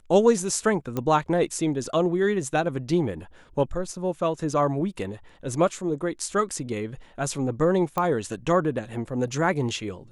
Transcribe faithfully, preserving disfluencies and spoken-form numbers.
Always the strength of the Black Knight seemed as unwearied as that of a demon, while Percival felt his arm weaken, as much from the great strokes he gave as from the burning fires that darted at him from the dragon shield.